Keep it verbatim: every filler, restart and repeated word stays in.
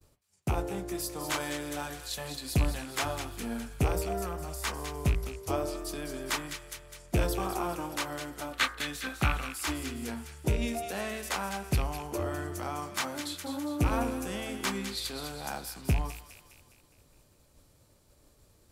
I think it's the way life changes when in love, yeah. I surround my soul with the positivity. That's why I don't worry about the things that I don't see, yeah. These days I don't worry about much. I think we should have some more